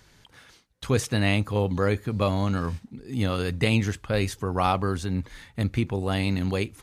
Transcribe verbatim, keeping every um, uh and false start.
twist an ankle, break a bone, or, you know, a dangerous place for robbers and, and people laying in wait